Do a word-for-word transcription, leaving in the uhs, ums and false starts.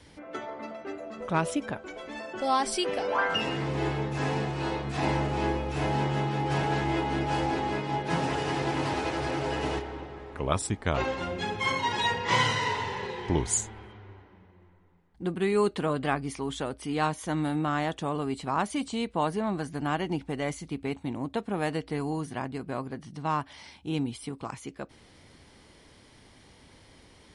Klasika. Klasika. Klasika plus. Dobro jutro, dragi slušaoci. Ja sam Maja Čolović-Vasić i pozivam vas da narednih pedeset pet minuta provedete uz Radio Beograd dva i emisiju Klasika.